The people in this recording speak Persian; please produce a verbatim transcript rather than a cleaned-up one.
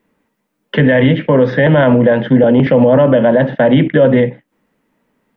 که در یک پروسه معمولا طولانی شما را به غلط فریب داده